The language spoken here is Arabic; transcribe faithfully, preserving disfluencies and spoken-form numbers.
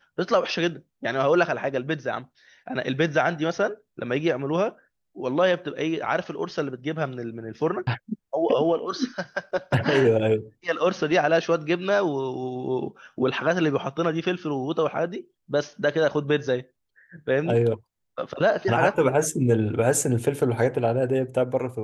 بتطلع وحشه جدا. يعني هقول لك على حاجه، البيتزا يا عم، انا البيتزا عندي مثلا لما يجي يعملوها، والله هي بتبقى ايه، عارف القرصه اللي بتجيبها من ال- من الفرن، هو هو القرص. ايوه ايوه. هي القرصه دي عليها شويه جبنه و... و... والحاجات اللي بيحطنا دي فلفل وقوطه والحاجات دي، بس ده كده خد بيتزا ايه، فاهمني؟ ايوه. ف- فلا، في انا حاجات. حتى بحس ان ال... بحس ان الفلفل والحاجات اللي عليها دي بتاع بره